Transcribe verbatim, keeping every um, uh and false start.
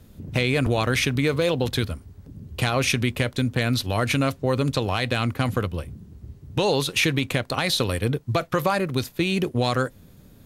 Hay and water should be available to them. Cows should be kept in pens large enough for them to lie down comfortably. Bulls should be kept isolated, but provided with feed, water,